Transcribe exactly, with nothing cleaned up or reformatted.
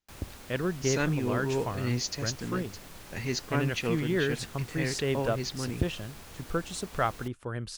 Edward gave Samuel him a large farm, in his testament, that his grandchildren and in a few years, Humphrey saved up sufficient to purchase a property for himself.